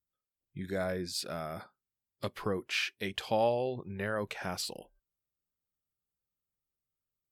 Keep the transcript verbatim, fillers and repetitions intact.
you guys uh, approach a tall, narrow castle.